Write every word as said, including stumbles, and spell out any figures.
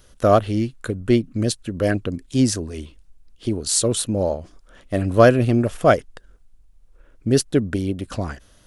thought he could beat Mister Bantam easily, he was so small, and invited him to fight. Mister B declined.